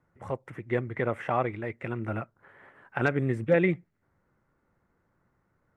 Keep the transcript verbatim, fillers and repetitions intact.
خط في الجنب كده في شعري، لا الكلام ده لا. انا بالنسبه لي